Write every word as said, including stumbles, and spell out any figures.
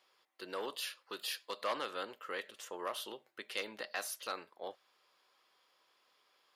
The note which O'Donovan created for Russell became the S-Clan, or